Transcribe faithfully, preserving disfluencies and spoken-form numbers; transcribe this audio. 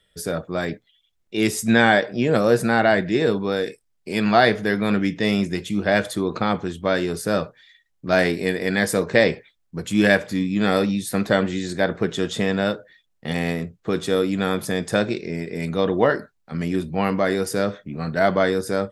stuff. Like, it's not, you know, it's not ideal, but in life, there are going to be things that you have to accomplish by yourself. Like, and, and that's okay. But you have to, you know, you sometimes you just got to put your chin up and put your, you know what I'm saying, tuck it and, and go to work. I mean, you was born by yourself. You're going to die by yourself.